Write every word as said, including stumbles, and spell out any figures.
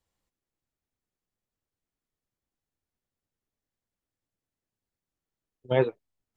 ماذا؟